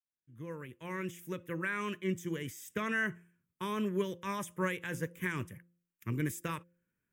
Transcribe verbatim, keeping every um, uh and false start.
Gory Orange flipped around into a stunner on Will Ospreay as a counter. I'm going to stop.